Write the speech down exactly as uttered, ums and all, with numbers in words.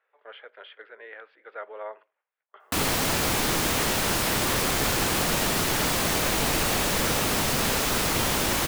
a hetvenes évek zenéhez igazából a